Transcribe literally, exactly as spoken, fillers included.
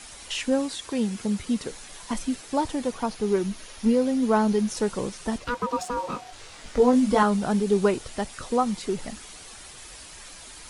A shrill scream from Peter as he fluttered across the room, wheeling round in circles that borne down under the weight that clung to him.